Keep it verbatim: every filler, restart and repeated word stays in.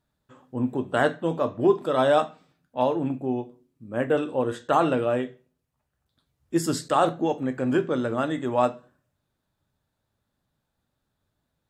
उनको दायित्वों का बोध कराया और उनको मेडल और स्टार लगाए। इस स्टार को अपने कंधे पर लगाने के बाद